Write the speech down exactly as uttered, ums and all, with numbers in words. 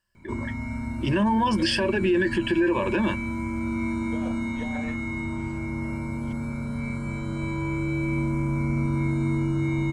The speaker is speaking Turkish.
İnanılmaz dışarıda bir yemek kültürleri var değil mi? Yani